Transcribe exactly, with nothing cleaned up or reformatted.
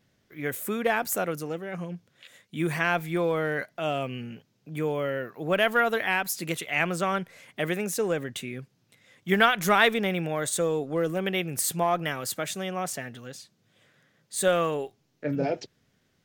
your food apps that'll deliver at home. You have your um your whatever other apps to get you Amazon. Everything's delivered to you. You're not driving anymore, so we're eliminating smog now, especially in Los Angeles. So and that's